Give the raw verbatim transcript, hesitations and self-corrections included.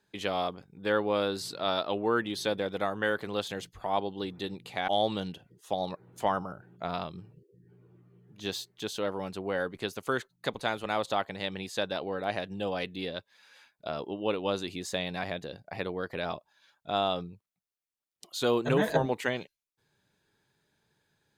job. There was uh, a word you said there that our American listeners probably didn't catch. Almond farm, farmer. Um, just just so everyone's aware, because the first couple times when I was talking to him and he said that word, I had no idea uh, what it was that he's saying. I had to I had to work it out. Um, so no that, formal training.